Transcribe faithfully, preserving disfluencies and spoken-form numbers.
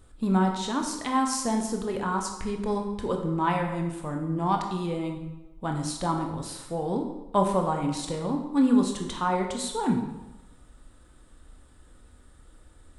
He might just as sensibly ask people to admire him for not eating when his stomach was full, or for lying still when he was too tired to swim.